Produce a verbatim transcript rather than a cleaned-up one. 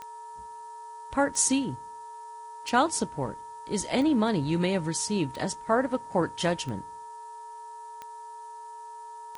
Part C. Child support is any money you may have received as part of a court judgment.